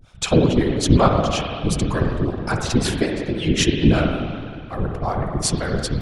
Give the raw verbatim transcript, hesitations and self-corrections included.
Told you as much, Mister Grenville, as it is fit that you should know, I replied with severity.